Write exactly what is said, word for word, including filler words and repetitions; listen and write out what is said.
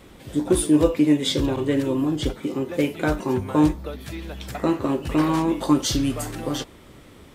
Du coup, c'est une robe qui vient de chez Modern Woman. J'ai pris en taille K cancan, cancan, trente-huit.